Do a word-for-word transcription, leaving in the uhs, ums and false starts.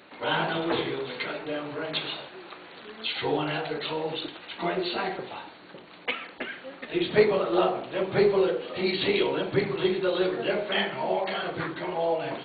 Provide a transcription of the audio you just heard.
Riding over hills, cutting down branches, throwing out their clothes. It's a great sacrifice. These people that love him, them people that he's healed, them people he's delivered, their family, all kinds of people come on out.